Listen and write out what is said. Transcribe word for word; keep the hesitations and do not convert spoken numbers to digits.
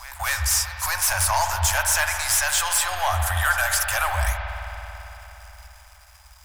Quince. Quince has all the jet-setting essentials you'll want for your next getaway.